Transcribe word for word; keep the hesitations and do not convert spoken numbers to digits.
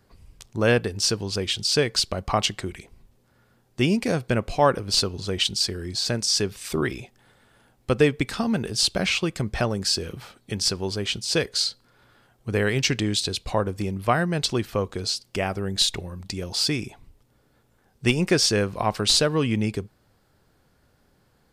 led in Civilization six by Pachacuti. The Inca have been a part of the Civilization series since Civ three, but they've become an especially compelling Civ in Civilization six, where they are introduced as part of the environmentally focused Gathering Storm D L C. The Inca Civ offers several unique